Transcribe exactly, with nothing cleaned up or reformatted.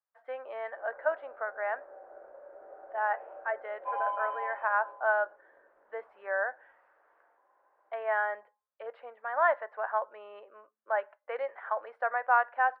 in a coaching program that I did for the earlier half of this year, and it changed my life. It's what helped me, like, they didn't help me start my podcast,